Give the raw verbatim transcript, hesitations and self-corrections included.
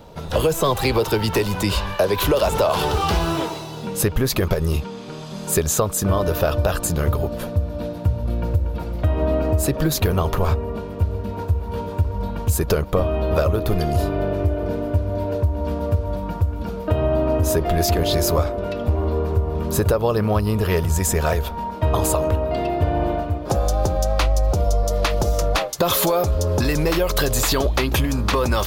Recentrez votre vitalité avec Florastor. C'est plus qu'un panier. C'est le sentiment de faire partie d'un groupe. C'est plus qu'un emploi. C'est un pas vers l'autonomie. C'est plus qu'un chez-soi. C'est avoir les moyens de réaliser ses rêves, ensemble. Parfois, les meilleures traditions incluent une bonne offre